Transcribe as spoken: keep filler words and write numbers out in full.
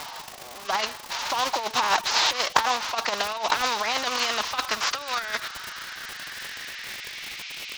like Funko Pops, shit, I don't fucking know. I'm randomly in the fucking store